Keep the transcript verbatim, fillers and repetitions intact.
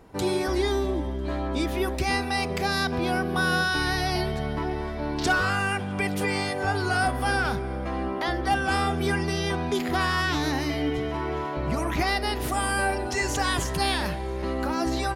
Kill you if you can't make up your mind. Torn between the lover and the love you leave behind. You're headed for disaster, cause you